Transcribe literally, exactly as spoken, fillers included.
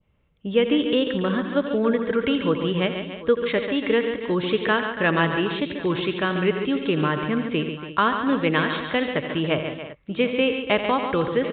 यदि एक महत्वपूर्ण त्रुटि होती है तो क्षतिग्रस्त कोशिका क्रमादेशित कोशिका मृत्यु के माध्यम से आत्मविनाश कर सकती है, जिसे एपोप्टोसिस